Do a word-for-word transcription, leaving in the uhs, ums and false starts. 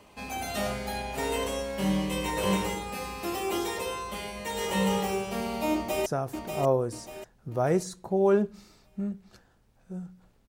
Saft aus Weißkohl,